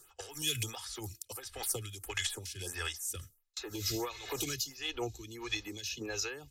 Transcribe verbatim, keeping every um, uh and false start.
Romuald Marceau, responsable de production chez Laseris. C'est des pouvoirs donc automatisés donc au niveau des, des machines laser